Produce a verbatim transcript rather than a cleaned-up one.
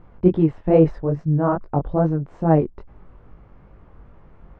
Dickie's face was not a pleasant sight.